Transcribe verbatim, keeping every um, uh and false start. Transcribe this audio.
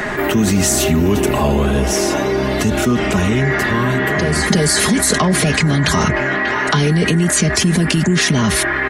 Du siehst gut aus. Das wird dein Tag. Das, das Fritz Aufweckmantra. Eine Initiative gegen Schlaf.